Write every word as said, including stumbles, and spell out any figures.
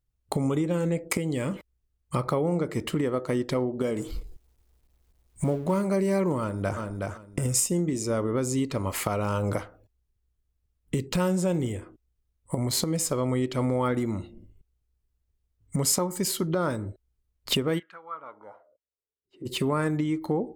Ku muliraane Kenya, akawunga ke tulya bakayita ugali. Mu ggwanga lya Rwanda, ensimbi zaabwe baziyita mafaranga. E Tanzania, omusomesa bamuyita mwalimu. Mu South Sudan, kye bayita walaga, ekiwandiiko